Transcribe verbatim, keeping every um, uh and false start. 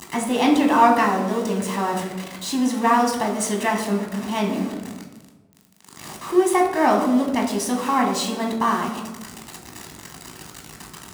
As they entered Argyle Buildings, however, she was roused by this address from her companion. "Who is that girl who looked at you so hard as she went by?"